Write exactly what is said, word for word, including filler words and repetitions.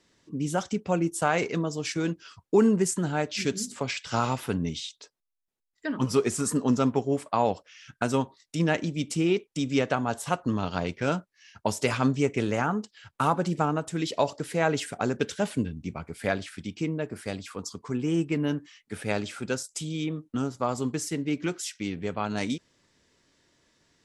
wie sagt die Polizei immer so schön, Unwissenheit schützt mhm. vor Strafe nicht. Genau. Und so ist es in unserem Beruf auch. Also die Naivität, die wir damals hatten, Mareike, aus der haben wir gelernt, aber die war natürlich auch gefährlich für alle Betreffenden. Die war gefährlich für die Kinder, gefährlich für unsere Kolleginnen, gefährlich für das Team. Ne, es war so ein bisschen wie Glücksspiel. Wir waren naiv.